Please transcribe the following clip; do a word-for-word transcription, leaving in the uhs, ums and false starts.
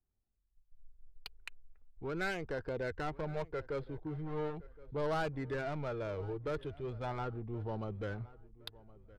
Wona ŋkeke ɖeka ƒe mɔkeke sukuviwo be woaɖi ɖe eme le hodotsotso zã la ɖuɖu vɔ megbe.